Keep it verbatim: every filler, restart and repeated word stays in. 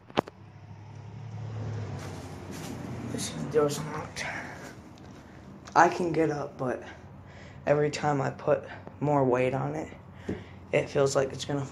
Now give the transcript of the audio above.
This door's locked. I can get up, but every time I put more weight on it, it feels like it's gonna